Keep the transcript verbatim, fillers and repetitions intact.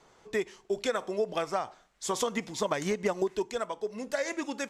te oké na Congo Brazza soixante-dix pour cent ba yebi yango te oké na bako muta yebi kote